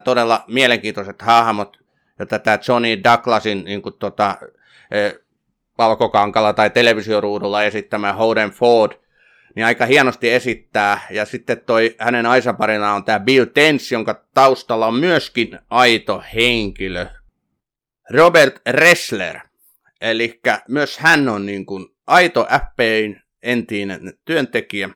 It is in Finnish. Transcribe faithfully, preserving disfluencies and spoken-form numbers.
todella mielenkiintoiset hahmot, ja tätä Johnny Douglasin niin kuin, tota, eh, valkokankalla tai televisioruudulla esittämä Holden Ford, niin aika hienosti esittää, ja sitten toi hänen aisaparina on tämä Bill Tench, jonka taustalla on myöskin aito henkilö, Robert Ressler, eli myös hän on niin kuin aito F B I:n entinen työntekijä,